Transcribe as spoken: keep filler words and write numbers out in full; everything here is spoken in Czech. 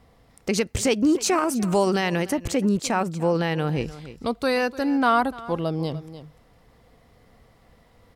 Takže přední část volné nohy, to je přední část volné nohy. No to je ten nárt podle mě.